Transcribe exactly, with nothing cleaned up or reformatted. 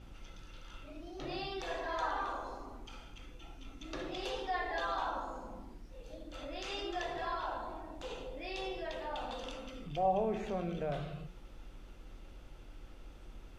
बहुत सुंदर।